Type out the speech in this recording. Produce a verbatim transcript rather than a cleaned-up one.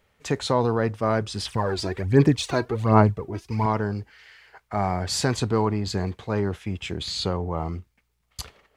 ticks all the right vibes as far as like a vintage type of vibe, but with modern uh, sensibilities and player features. So um,